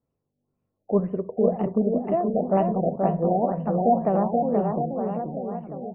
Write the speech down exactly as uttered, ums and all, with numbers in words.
Construcció artística de planta rectangular amb planta baixa i planta.